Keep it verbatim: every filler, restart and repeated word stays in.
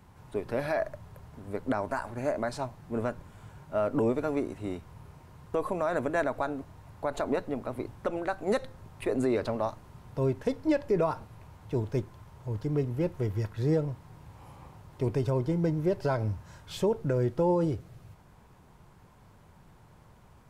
rồi thế hệ, việc đào tạo thế hệ mai sau, vân vân. À, đối với các vị thì tôi không nói là vấn đề là quan quan trọng nhất, nhưng mà các vị tâm đắc nhất chuyện gì ở trong đó? Tôi thích nhất cái đoạn Chủ tịch Hồ Chí Minh viết về việc riêng. Chủ tịch Hồ Chí Minh viết rằng suốt đời tôi